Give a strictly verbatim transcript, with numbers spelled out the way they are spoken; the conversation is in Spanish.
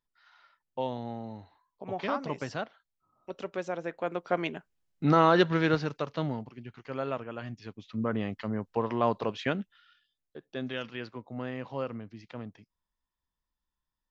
¿O, o Como qué? ¿O James, tropezar? o tropezarse cuando camina. No, yo prefiero ser tartamudo porque yo creo que a la larga la gente se acostumbraría. En cambio, por la otra opción, eh, tendría el riesgo como de joderme físicamente.